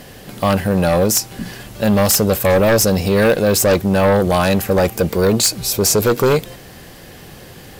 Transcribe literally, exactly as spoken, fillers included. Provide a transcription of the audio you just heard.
on her nose in most of the photos, and here there's like no line for like the bridge specifically.